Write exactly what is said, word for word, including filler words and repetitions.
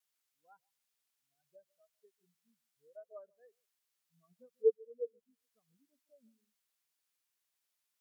वा, माझ्या सातशे किमती जोरात वाढतायत. माझ्या पोर्टफोलिओ साठी चांगली गोष्ट आहे.